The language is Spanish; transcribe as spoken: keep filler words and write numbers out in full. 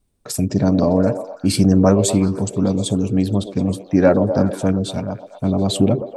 que están tirando ahora y sin embargo siguen postulándose los mismos que nos tiraron tantos años a la, a la basura.